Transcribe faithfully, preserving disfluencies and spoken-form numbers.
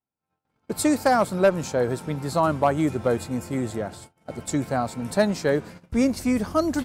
The two thousand eleven show has been designed by you, the boating enthusiasts. At the two thousand ten show, we interviewed hundreds